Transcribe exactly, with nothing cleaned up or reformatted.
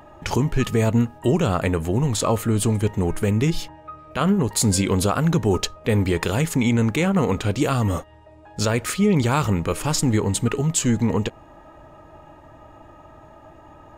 trümpelt werden oder eine Wohnungsauflösung wird notwendig? Dann nutzen Sie unser Angebot, denn wir greifen Ihnen gerne unter die Arme. Seit vielen Jahren befassen wir uns mit Umzügen und